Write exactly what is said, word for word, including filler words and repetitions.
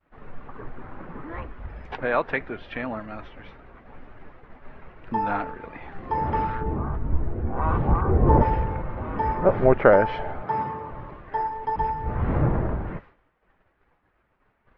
Hey, I'll take those Chandler Masters. Not really. Oh, more trash.